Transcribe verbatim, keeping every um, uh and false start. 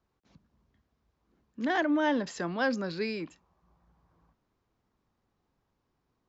Нормально все, можно жить.